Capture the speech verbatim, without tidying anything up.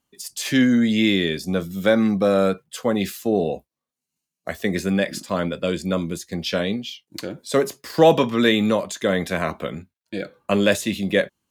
it's two years, November twenty-fourth, I think is the next time that those numbers can change. Okay. So it's probably not going to happen yeah. unless he can get